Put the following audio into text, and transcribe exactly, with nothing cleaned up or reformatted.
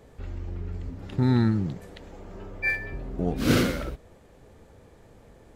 Hmm. Well,